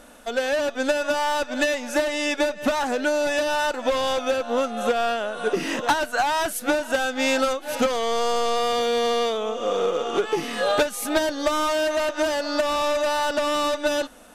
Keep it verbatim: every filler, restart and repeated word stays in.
ابن ابن زیب پهلوی اربابمون زد، از اسب زمین افتاد. بسم الله و بالله و علام